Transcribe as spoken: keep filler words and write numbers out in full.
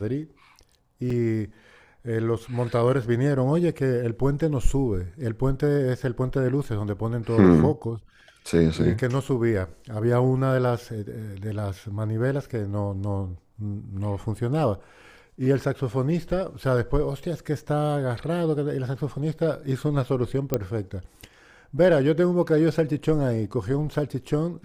Madrid y eh, los montadores vinieron, oye, que el puente no sube, el puente es el puente de luces donde ponen todos los Mm, focos sí, sí. y que no subía. Había una de las, eh, de las manivelas que no, no, no funcionaba. Y el saxofonista, o sea, después, hostia, es que está agarrado, que- y el saxofonista hizo una solución perfecta. Vera, yo tengo un bocadillo de salchichón ahí, cogió un salchichón,